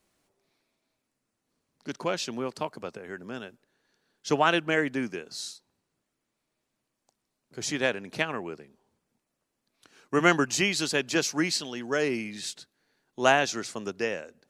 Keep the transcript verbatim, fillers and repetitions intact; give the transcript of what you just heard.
Good question. We'll talk about that here in a minute. So why did Mary do this? Because she'd had an encounter with him. Remember, Jesus had just recently raised Lazarus from the dead.